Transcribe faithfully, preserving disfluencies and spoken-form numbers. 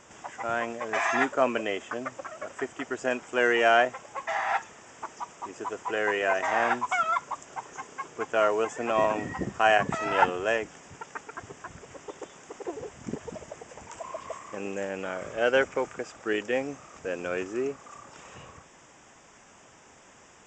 trying this new combination, a fifty percent Flareii. These are the Flareii hens with our Wilsonong high action yellow leg. And then our other focus breeding, the Noisy.